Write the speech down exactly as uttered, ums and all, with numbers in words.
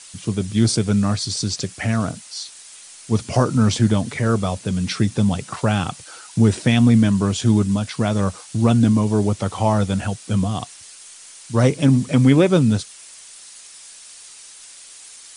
with abusive and narcissistic parents, with partners who don't care about them and treat them like crap, with family members who would much rather run them over with a car than help them up, right? And and we live in this